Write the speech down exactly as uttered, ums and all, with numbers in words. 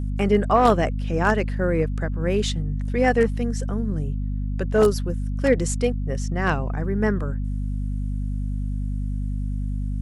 and in all that chaotic hurry of preparation, three other things only, but those with clear distinctness now I remember.